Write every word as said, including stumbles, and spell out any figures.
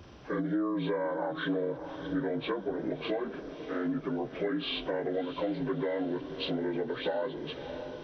And here's uh, optional, you don't tip what it looks like, and you can replace uh, the one that comes with the gun with some of those other sizes.